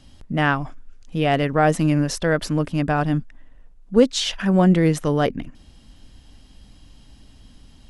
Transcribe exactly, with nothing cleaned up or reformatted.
Now," he added, rising in the stirrups and looking about him, "which, I wonder, is the lightning?"